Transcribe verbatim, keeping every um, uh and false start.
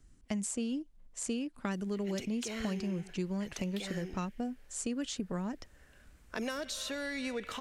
And see, see, cried the little and Whitneys, again, pointing with jubilant fingers again. to their papa. See what she brought? I'm not sure you would call